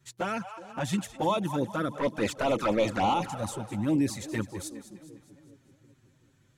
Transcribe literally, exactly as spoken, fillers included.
Está? A gente pode voltar a protestar através da arte, na sua opinião, nesses tempos?